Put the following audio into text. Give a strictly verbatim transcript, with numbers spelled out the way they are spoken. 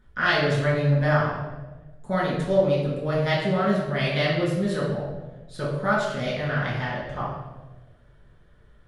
I was ringing a bell. Corny told me the boy had you on his brain and was miserable, so Crossjay and I had a talk.